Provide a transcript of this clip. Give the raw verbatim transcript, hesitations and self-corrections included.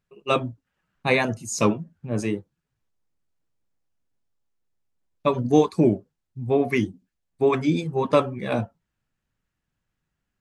Lâm hay ăn thịt sống là gì? Không, vô thủ, vô vỉ, vô nhĩ, vô tâm, nghĩa là